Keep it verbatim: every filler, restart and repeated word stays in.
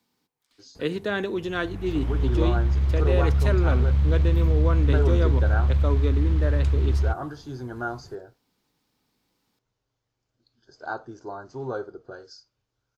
e hitaande ujunaji ɗiɗi e joyi caɗeele cellal gaddanimo wonde joyabo e kawgel windere to is. I'm just using a mouse here. Just add these lines all over the place.